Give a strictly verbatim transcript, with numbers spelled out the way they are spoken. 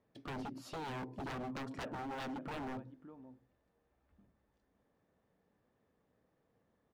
Ekspozicio jam post la unua diplomo.